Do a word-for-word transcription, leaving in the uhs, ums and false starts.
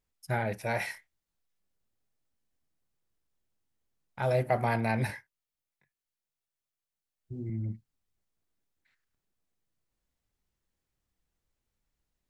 ใช่ใช่อะไรประมาณนั้นอืม